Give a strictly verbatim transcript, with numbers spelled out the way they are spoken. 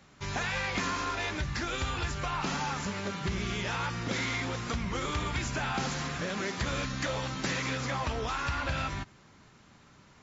Hang out in the coolest bars in the V I P with the movie stars. Every good gold digger's gonna wind up